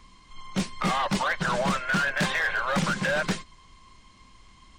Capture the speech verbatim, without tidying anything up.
Uh, Breaker one nine, this here's a rubber duck.